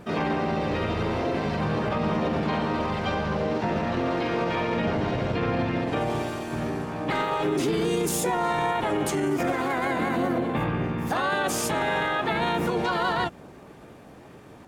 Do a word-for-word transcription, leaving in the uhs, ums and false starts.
And he said unto them, the Sabbath was